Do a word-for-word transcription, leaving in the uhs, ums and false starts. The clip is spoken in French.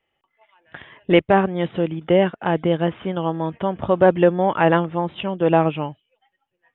L'épargne solidaire a des racines remontant probablement à l'invention de l'argent.